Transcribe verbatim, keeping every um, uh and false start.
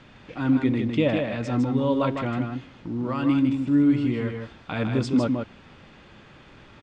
I'm going to get as I'm a little electron running through here. I have this much